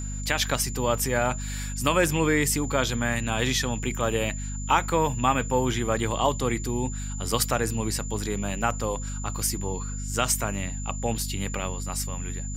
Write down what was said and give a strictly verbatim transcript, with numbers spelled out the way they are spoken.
ťažká situácia. Z Novej zmluvy si ukážeme na Ježišovom príklade, ako máme používať jeho autoritu, a zo Starej zmluvy sa pozrieme na to, ako si Boh zastane a pomstí nepravosť na svojom ľude.